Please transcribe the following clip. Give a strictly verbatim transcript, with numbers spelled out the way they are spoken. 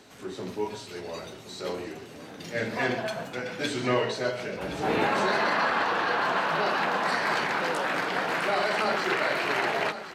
for some books they want to sell you. And, and this is no exception. No, that's not true, actually.